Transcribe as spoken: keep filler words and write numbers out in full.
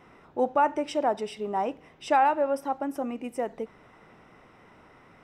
उपाध्यक्ष राजश्री नाईक, शाळा व्यवस्थापन समितीचे अध्यक्ष